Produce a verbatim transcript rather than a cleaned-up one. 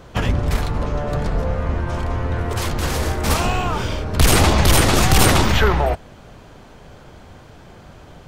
Two more.